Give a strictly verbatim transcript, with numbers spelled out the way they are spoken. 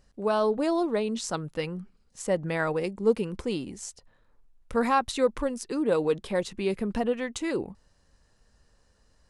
"Well, we'll arrange something," said Merriwig, looking pleased. "Perhaps your Prince Udo would care to be a competitor too."